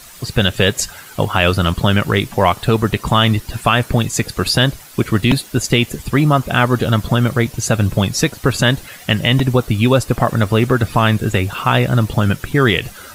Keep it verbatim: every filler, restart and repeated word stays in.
benefits. Ohio's unemployment rate for October declined to five point six percent, which reduced the state's three-month average unemployment rate to seven point six percent and ended what the U S Department of Labor defines as a high unemployment period.